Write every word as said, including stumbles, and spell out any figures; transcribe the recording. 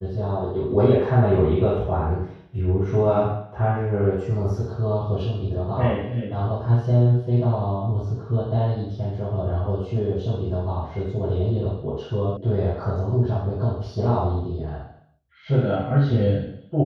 像有我也看到有一个团，比如说他是去莫斯科和圣彼得堡，哎哎，然后他先飞到莫斯科待了一天之后，然后去圣彼得堡是坐连夜的火车，对，可能路上会更疲劳一点。是的，而且坐